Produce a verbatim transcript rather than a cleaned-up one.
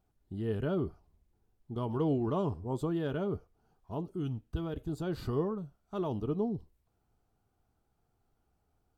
Gjerhaug. Gamle Ola, hva så Gjerhaug? Han unte hverken seg sjøl eller andre noe.